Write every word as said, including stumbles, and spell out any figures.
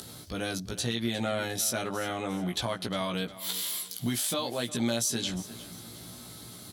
But as Batavia and I sat around and we talked about it, we felt like the message